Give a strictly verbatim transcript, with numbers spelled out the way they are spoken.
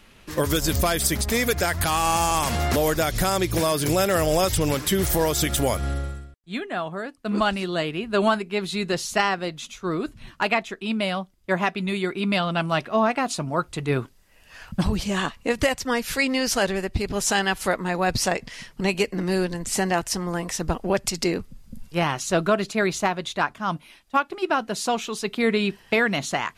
Or visit five six diva dot com. Lower dot com, equal housing lender, M L S one one two four zero six one. You know her, the money lady, the one that gives you the savage truth. I got your email, your Happy New Year email, and I'm like, oh, I got some work to do. Oh, yeah. If that's my free newsletter that people sign up for at my website when I get in the mood and send out some links about what to do. Yeah, so go to terry savage dot com. Talk to me about the Social Security Fairness Act.